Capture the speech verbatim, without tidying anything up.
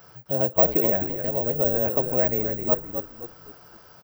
Ờ, khó chịu nhỉ? Nếu mà mấy người không quen thì do